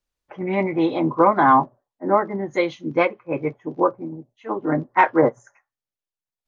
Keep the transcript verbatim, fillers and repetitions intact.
community in Gronau, an organization dedicated to working with children at risk.